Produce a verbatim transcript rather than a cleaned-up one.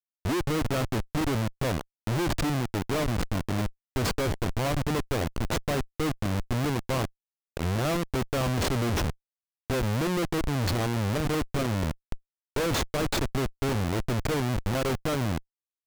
We've heard Doctor Peter McCullough and his team at the Wellness Company discuss the harms and effects of spike protein in human body, and now they found the solution. The mineral enzyme metocyanine. Their spike support formula contains metocyanine.